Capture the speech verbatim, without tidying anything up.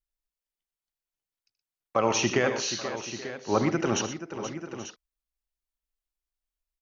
Per als xiquets, la vida transcorre.